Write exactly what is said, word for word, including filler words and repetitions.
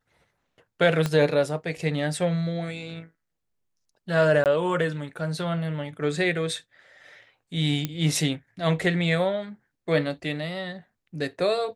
Perros de raza pequeña son muy ladradores, muy cansones, muy groseros. Y, y sí, aunque el mío, bueno, tiene de todo,